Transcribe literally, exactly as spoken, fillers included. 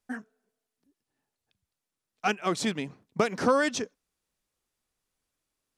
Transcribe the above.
oh, excuse me, but encourage